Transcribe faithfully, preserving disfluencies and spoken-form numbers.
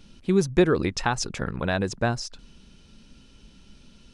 He was bitterly taciturn when at his best.